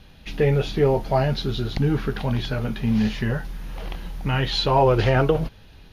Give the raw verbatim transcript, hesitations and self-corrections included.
Stainless steel appliances is new for twenty seventeen this year. Nice solid handle.